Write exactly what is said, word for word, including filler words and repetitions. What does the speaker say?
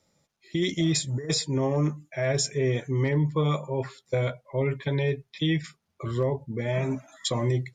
He is best known as a member of the alternative rock band Sonic Youth.